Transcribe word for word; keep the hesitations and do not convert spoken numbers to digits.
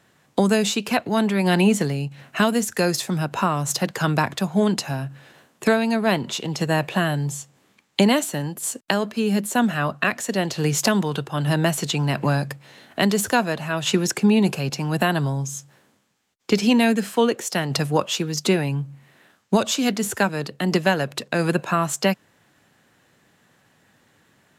although she kept wondering uneasily how this ghost from her past had come back to haunt her, throwing a wrench into their plans. In essence, L P had somehow accidentally stumbled upon her messaging network and discovered how she was communicating with animals. Did he know the full extent of what she was doing, what she had discovered and developed over the past decade?